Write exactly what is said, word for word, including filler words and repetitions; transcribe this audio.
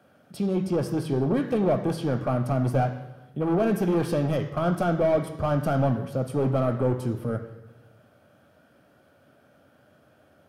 Teen A T S this year, the weird thing about this year in primetime is that, you know, we went into the year saying, hey, primetime dogs, primetime unders. That's really been our go-to for